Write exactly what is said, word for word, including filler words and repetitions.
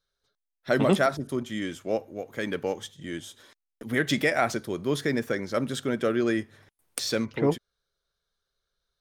How mm-hmm. much acetone do you use? What what kind of box do you use? Where do you get acetone? Those kind of things. I'm just going to do a really simple. Cool.